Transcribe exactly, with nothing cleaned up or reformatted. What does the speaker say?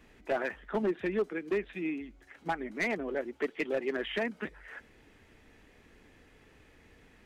come se io prendessi, ma nemmeno, la, perché la Rinascente